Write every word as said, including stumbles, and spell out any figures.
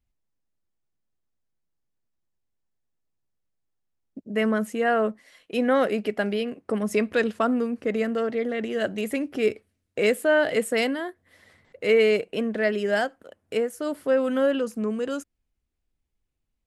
Demasiado. Y no, y que también, como siempre, el fandom queriendo abrir la herida, dicen que esa escena, eh, en realidad, eso fue uno de los números